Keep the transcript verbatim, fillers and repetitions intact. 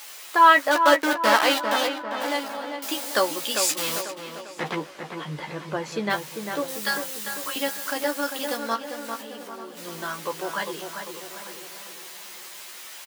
ꯇꯥꯔꯠ ꯑꯃꯗꯨꯗ ꯑꯩꯅ ꯊꯤꯛ ꯇꯧꯕꯒꯤ ꯁ꯭ꯅꯦꯜ ꯑꯗꯨ ꯍꯟꯊꯔꯛꯄ ꯑꯁꯤꯅ ꯇꯨꯡꯗ ꯑꯣꯏꯔꯛꯀꯗꯕꯒꯤꯗꯃꯛ ꯅꯨꯡꯅꯥꯡꯕ ꯄꯣꯛꯍꯜꯂꯤ꯫